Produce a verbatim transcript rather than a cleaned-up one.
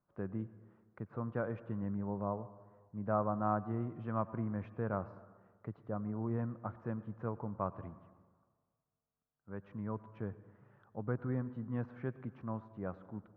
Vtedy, keď som ťa ešte nemiloval, mi dáva nádej, že ma príjmeš teraz, keď ťa milujem a chcem ti celkom patriť. Večný Otče, obetujem ti dnes všetky čnosti a skutky,